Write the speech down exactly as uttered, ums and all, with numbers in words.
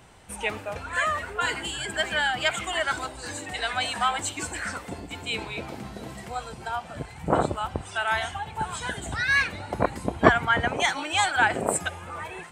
С кем-то? Да, есть даже... Я в школе работаю учителем, мои мамочки знают детей моих. Вон одна пошла, вторая. Нормально, мне, мне нравится.